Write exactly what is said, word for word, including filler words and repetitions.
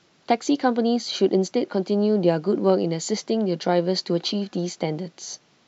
taxi companies should instead continue their good work in assisting their drivers to achieve these standards